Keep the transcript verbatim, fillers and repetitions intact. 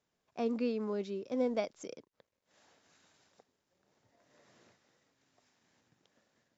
and then you will see that the person who is angry